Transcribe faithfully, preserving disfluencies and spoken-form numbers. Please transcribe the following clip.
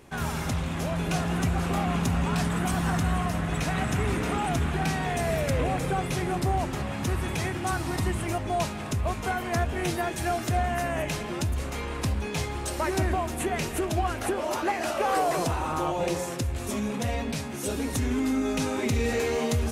What's up, Singapore? This is Inman, which is Singapore. A very happy National Day. Microphone check, two, one, two, let's go. Boys, two men, serving two years.